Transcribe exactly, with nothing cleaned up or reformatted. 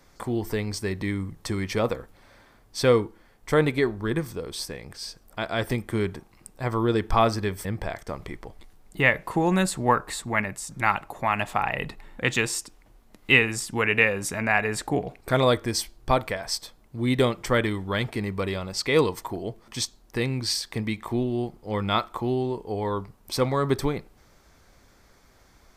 cool things they do to each other. So trying to get rid of those things, I, I think could have a really positive impact on people. Yeah, coolness works when it's not quantified. It just is what it is, and that is cool. Kind of like this podcast. We don't try to rank anybody on a scale of cool. Just things can be cool or not cool or somewhere in between.